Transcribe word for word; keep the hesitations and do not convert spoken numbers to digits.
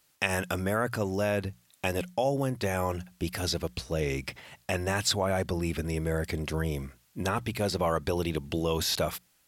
and America led, and it all went down because of a plague. And that's why I believe in the American dream, not because of our ability to blow stuff